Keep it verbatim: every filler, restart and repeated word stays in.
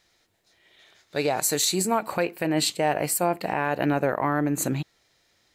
But yeah, so she's not quite finished yet. I still have to add another arm and some hands.